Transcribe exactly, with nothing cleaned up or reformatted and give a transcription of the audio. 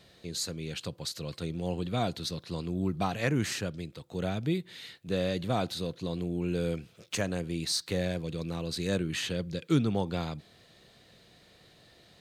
én személyes tapasztalataimmal, hogy változatlanul, bár erősebb, mint a korábbi, de egy változatlanul csenevészke, vagy annál azért erősebb, de önmagában